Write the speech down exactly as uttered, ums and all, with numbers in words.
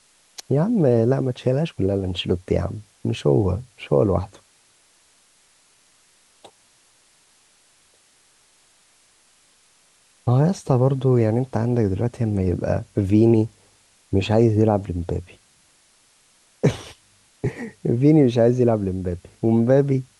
يا عم لا، ما تشيلهاش كلها لانشيلوتي يا عم، مش هو مش هو لوحده. ما هو يا اسطى برضه، يعني انت عندك دلوقتي اما يبقى فيني مش عايز يلعب لمبابي. فيني مش عايز يلعب لمبابي، ومبابي